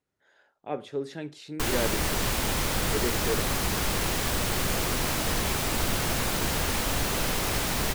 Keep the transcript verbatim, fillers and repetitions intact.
Abi çalışan kişinin iradesi, hedefleri.